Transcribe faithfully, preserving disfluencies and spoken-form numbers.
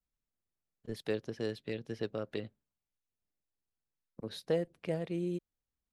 Despiértese, despiértese, papi. ¿Usted qué haría?